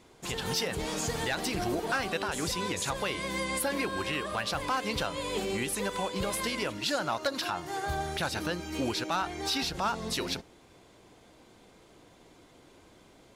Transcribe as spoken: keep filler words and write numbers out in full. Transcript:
铁城县梁静茹《爱的大游行》演唱会，三月五日晚上八点整于 Singapore Indoor Stadium 热闹登场，票价分五十八、七十八、九十。